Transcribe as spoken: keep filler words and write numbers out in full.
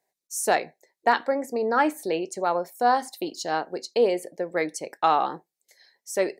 So that brings me nicely to our first feature, which is the rhotic R. So